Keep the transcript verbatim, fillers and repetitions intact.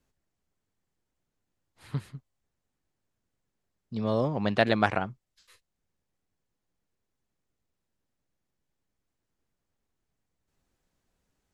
Ni modo, aumentarle más RAM.